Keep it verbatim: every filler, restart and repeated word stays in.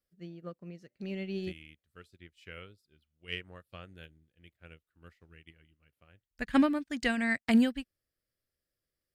the local music community. The diversity of shows is way more fun than any kind of commercial radio you might find. Become a monthly donor and you'll be